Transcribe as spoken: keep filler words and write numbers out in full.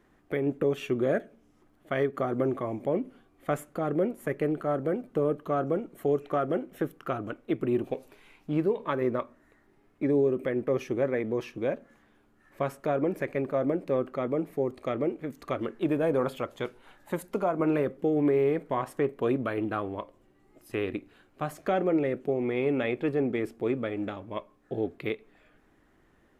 pentose sugar, five carbon compound, first carbon, second carbon, third carbon, fourth carbon, fifth carbon இப்படி இருக்கும். இதுவும் அதே தான். இது ஒரு pentose sugar, ribose sugar. first carbon, second carbon, third carbon, fourth carbon, fifth carbon. இதுதான் இதோட structure. fifth carbonல எப்பவுமே phosphate போய் பைண்ட் ஆகும். சரி. first carbonல எப்பவுமே nitrogen base போய் பைண்ட் ஆகும். ஓகே.